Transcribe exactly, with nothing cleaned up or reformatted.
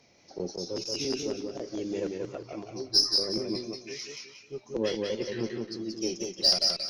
Komisiyo y'u Rwanda yemera guha amahugurwa abanyamakuru y'uko batari ku nzego z'ubugenzacyaha